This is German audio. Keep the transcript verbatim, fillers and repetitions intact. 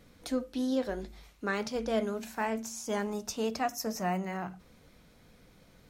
tubieren, meinte der Notfallsanitäter zu seiner